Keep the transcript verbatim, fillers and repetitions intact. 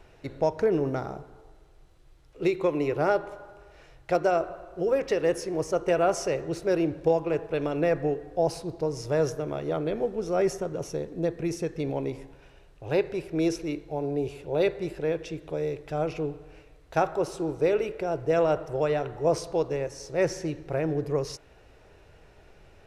i pokrenu na likovni rad, kada uveče, recimo, sa terase usmerim pogled prema nebu osuto zvezdama, ja ne mogu zaista da se ne prisjetim onih lepih misli, onih lepih reči koje kažu kako su velika dela Tvoja, Gospode, sve si premudrost.